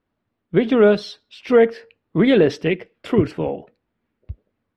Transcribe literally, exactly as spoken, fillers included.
Vigorous, strict, realistic, truthful.